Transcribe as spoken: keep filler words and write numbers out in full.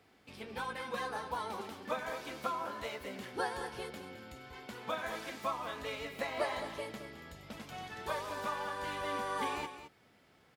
You know damn well I won't. Working for a living. Working. Working for a living. Working. Working for a living.